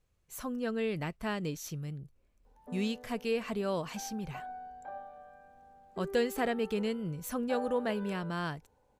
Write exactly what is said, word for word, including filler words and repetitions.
성령을 나타내심은 유익하게 하려 하심이라. 어떤 사람에게는 성령으로 말미암아